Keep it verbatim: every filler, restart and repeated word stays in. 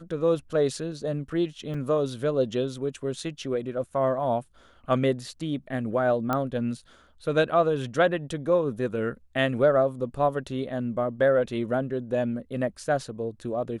to those places, and preach in those villages which were situated afar off, amid steep and wild mountains, so that others dreaded to go thither, and whereof the poverty and barbarity rendered them inaccessible to other